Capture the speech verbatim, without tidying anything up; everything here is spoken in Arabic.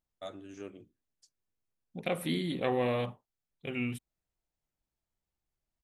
عند جوني. لا، في هو